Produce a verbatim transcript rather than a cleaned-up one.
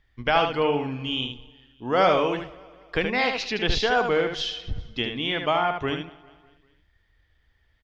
Balgownie Road connects to the suburbs, the nearby Prin